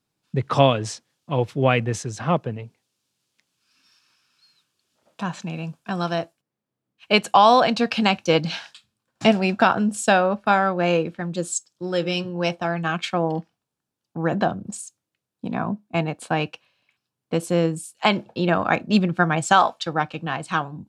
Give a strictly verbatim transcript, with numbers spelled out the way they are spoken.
the cause of why this is happening. Fascinating. I love it. It's all interconnected, and we've gotten so far away from just living with our natural rhythms, you know, and it's like, this is, and, you know, I, even for myself to recognize how